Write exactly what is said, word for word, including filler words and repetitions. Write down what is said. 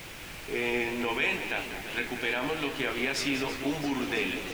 noventa recuperamos lo que había sido un burdel.